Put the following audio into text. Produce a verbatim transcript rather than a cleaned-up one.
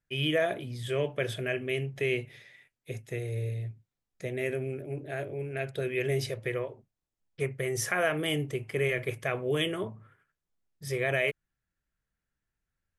ira y yo personalmente este, tener un, un a- un acto de violencia, pero que pensadamente crea que está bueno llegar a